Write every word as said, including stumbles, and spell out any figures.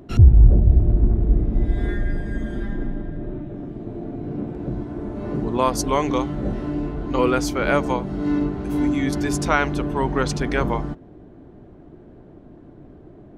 will last longer, no less forever, if we use this time to progress together.